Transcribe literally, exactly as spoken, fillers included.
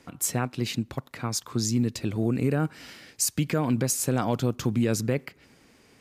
zärtlichen Podcast-Cousine Till Hoheneder, Speaker und Bestsellerautor Tobias Beck,